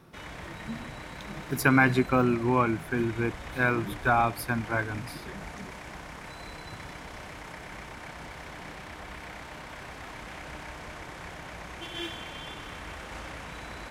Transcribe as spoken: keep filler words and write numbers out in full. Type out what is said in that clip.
It's a magical world filled with elves, dwarves, and dragons.